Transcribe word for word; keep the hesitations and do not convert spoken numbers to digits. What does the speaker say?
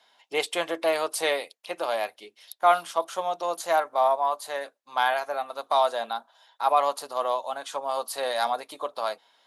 রেস্টুরেন্টেরটাই হচ্ছে খেতে হয় আরকি। কারণ সবসময় তো হচ্ছে আর বাবা-মা হচ্ছে মায়ের হাতের রান্না তো পাওয়া যায় না। আবার হচ্ছে ধরো অনেক সময় হচ্ছে আমাদের কি করতে হয়?